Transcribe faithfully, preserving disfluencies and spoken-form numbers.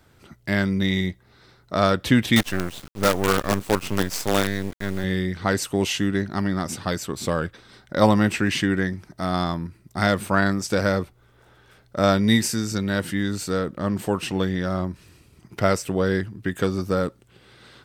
and the uh, two teachers that were unfortunately slain in a high school shooting. I mean, not high school, sorry, elementary shooting. Um, I have friends that have uh, nieces and nephews that unfortunately um, passed away because of that